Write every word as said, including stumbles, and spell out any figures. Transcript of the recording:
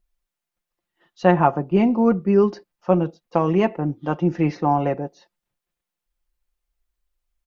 Sy hawwe gjin goed byld fan it tal ljeppen dat yn Fryslân libbet.